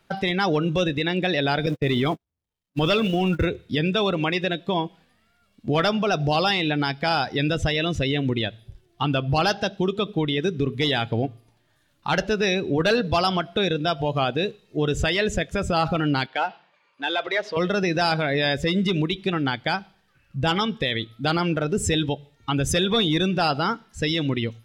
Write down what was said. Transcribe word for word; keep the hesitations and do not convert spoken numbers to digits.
நவராத்திரினா ஒன்பது தினங்கள் எல்லாருக்கும் தெரியும். முதல் மூன்று எந்த ஒரு மனிதனுக்கும் உடம்புல பலம் இல்லைனாக்கா எந்த செயலும் செய்ய முடியாது. அந்த பலத்தை கொடுக்கக்கூடியது துர்க்கையாகவும், அடுத்தது உடல் பலம் மட்டும் இருந்தால் போகாது, ஒரு செயல் சக்ஸஸ் ஆகணும்னாக்கா நல்லபடியாக சொல்கிறது இதாக செஞ்சு முடிக்கணும்னாக்கா தனம் தேவை. தனம்ன்றது செல்வம். அந்த செல்வம் இருந்தால் தான் செய்ய முடியும்.